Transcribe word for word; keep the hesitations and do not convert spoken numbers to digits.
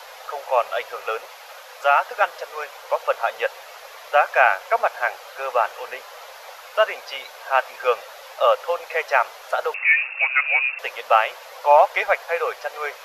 không còn ảnh hưởng lớn. Giá thức ăn chăn nuôi có phần hạ nhiệt, giá cả các mặt hàng cơ bản ổn định. Gia đình chị Hà Thị Hường ở thôn Khe Tràm, xã Đông, tỉnh Yên Bái có kế hoạch thay đổi chăn nuôi